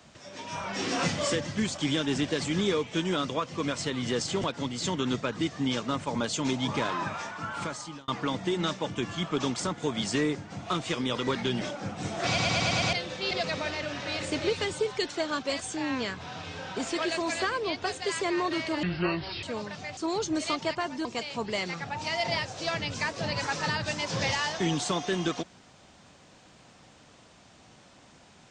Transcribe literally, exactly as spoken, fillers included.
Cette puce qui vient des États-Unis a obtenu un droit de commercialisation à condition de ne pas détenir d'informations médicales. Facile à implanter, n'importe qui peut donc s'improviser infirmière de boîte de nuit. C'est plus facile que de faire un piercing. Et ceux qui font ça n'ont pas spécialement d'autorisation. Je me sens capable de en cas de problème. Une centaine de